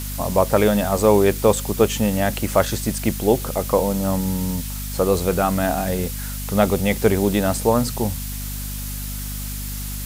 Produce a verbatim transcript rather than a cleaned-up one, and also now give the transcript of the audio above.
batalióne Azov je to skutočne nejaký fašistický pluk, ako o ňom sa dozvedáme aj tu od niektorých ľudí na Slovensku?